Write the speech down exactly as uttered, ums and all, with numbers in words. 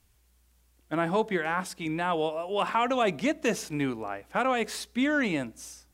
And I hope you're asking now, well, well, how do I get this new life? How do I experience